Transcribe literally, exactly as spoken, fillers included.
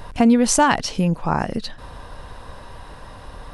"Can you recite?" he inquired.